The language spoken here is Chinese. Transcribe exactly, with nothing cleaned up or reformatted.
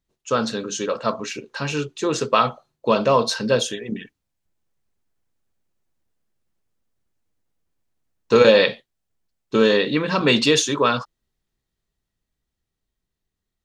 转成一个水岛，它不是，它是就是把管道沉在水里面。对对，因为它每节水管